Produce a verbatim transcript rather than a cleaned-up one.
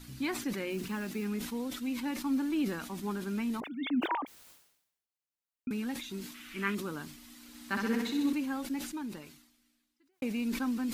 Yesterday in Caribbean Report, we heard from the leader of one of the main elections in Anguilla. That election will be held next Monday. Today, the incumbent